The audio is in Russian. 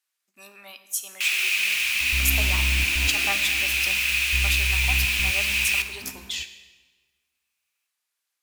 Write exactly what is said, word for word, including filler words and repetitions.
одними и теми же людьми постоянно. Чем раньше произойдет ваше знакомство, наверное, тем будет лучше.